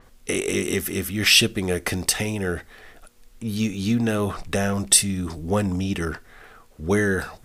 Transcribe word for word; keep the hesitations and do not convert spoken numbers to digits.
if if you're shipping a container, you you know down to one meter where